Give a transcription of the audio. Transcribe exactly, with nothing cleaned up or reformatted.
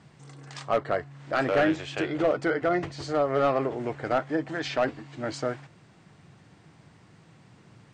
Okay, and so again, you've got to do it again, just have another little look at that. Yeah, give it a shake, can I say.